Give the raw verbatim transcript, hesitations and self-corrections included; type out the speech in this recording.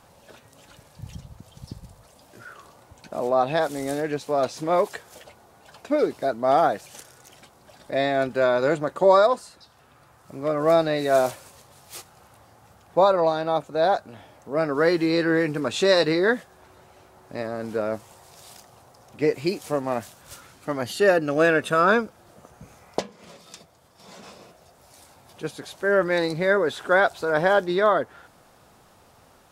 Not a lot happening in there, just a lot of smoke. Pooh, it got in my eyes. And uh, there's my coils. I'm going to run a uh, water line off of that and run a radiator into my shed here and uh, get heat from my from my shed in the winter time. Just experimenting here with scraps that I had in the yard.